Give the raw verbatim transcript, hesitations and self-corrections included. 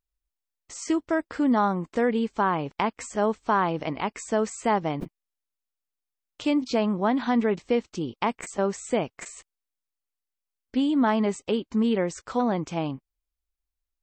Super Kunong thirty-five X zero five and X zero seven, Kinjang one fifty X zero six, B minus eight meters Kolintang,